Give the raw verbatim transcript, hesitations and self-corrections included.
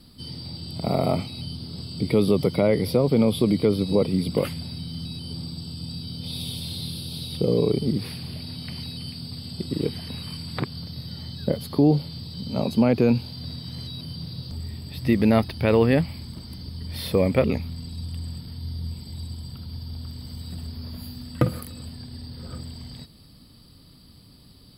uh, because of the kayak itself and also because of what he's brought. So yep, that's cool. Now it's my turn. It's deep enough to paddle here, so I'm paddling.